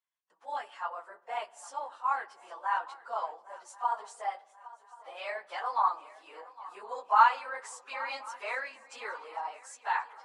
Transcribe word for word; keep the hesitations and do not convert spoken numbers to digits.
The boy, however, begged so hard to be allowed to go that his father said, "There, get along with you. You will buy your experience very dearly, I expect."